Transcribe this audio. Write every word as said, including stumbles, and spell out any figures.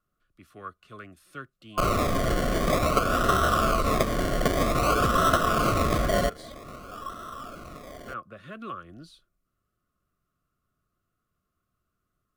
before killing thirteen. Now, the headlines